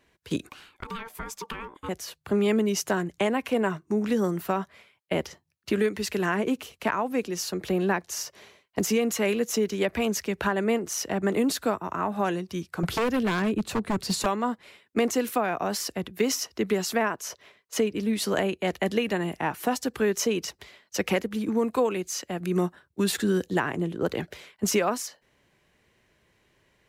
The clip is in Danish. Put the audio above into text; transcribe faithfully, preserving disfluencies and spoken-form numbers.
P. Og det er første gang, at premierministeren anerkender muligheden for, at de olympiske lege ikke kan afvikles som planlagt. Han siger i en tale til det japanske parlament, at man ønsker at afholde de komplette lege i Tokyo til sommer, men tilføjer også, at hvis det bliver svært, set i lyset af, at atleterne er første prioritet, så kan det blive uundgåeligt, at vi må udskyde legene, lyder det. Han siger også,